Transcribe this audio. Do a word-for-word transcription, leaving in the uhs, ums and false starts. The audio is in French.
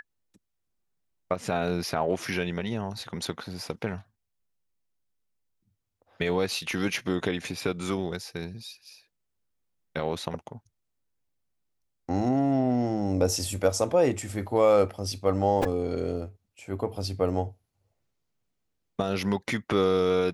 Bah, c'est un, c'est un refuge animalier, hein, c'est comme ça que ça s'appelle. Mais ouais, si tu veux, tu peux qualifier ça de zoo, ouais, c'est, c'est- elle ressemble, quoi. Hmm, bah c'est super sympa. Et tu fais quoi euh, principalement euh, Tu fais quoi principalement? Ben, je m'occupe euh,